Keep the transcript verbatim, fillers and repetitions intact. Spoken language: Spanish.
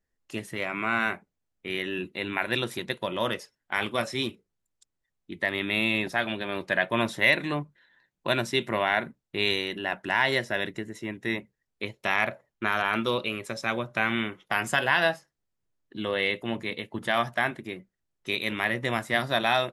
que se llama el, el Mar de los Siete Colores, algo así. Y también me, o sea, como que me gustaría conocerlo. Bueno, sí, probar eh, la playa, saber qué se siente estar nadando en esas aguas tan, tan saladas. Lo he como que escuchado bastante, que, que el mar es demasiado salado